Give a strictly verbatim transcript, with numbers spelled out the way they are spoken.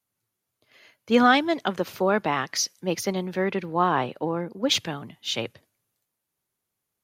The alignment of the four backs makes an inverted Y or wishbone shape.